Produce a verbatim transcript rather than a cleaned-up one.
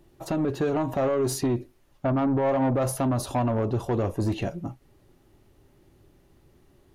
رفتن به تهران فرا رسید و من بارم و بستم از خانواده خداحافظی کردم.